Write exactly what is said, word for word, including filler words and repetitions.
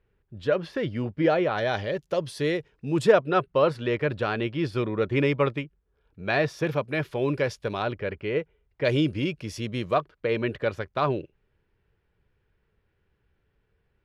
جب سے U P آئی آیا ہے تب سے مجھے اپنا پرس لے کر جانے کی ضرورت ہی نہیں پڑتی۔ میں صرف اپنے فون کا استعمال کر کے کہیں بھی کسی بھی وقت پیمنٹ کر سکتا ہوں۔